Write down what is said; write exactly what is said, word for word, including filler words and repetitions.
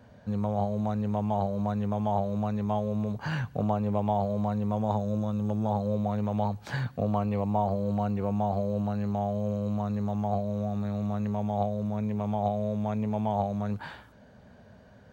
Ni mama oma ni mama oma ni mama oma ni mama oma ni mama oma ni mama oma ni mama oma ni mama oma ni mama oma ni mama oma ni mama oma ni mama oma ni mama oma ni mama oma ni mama oma ni mama oma